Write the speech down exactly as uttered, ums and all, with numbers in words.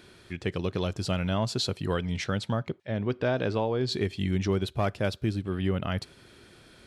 to take a look at Life Design Analysis if you are in the insurance market. And with that, as always, if you enjoy this podcast, please leave a review on iTunes.